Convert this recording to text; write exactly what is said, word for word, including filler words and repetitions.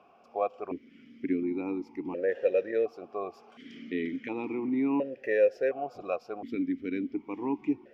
cuatro prioridades que maneja la diócesis. Entonces, en cada reunión que hacemos, la hacemos en diferente parroquia.